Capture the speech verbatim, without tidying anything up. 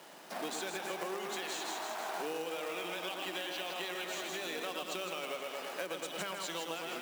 will send it for Baroutis. Oh, they're a little bit lucky there, Jacques. Nearly another turnover. Evans pouncing on that.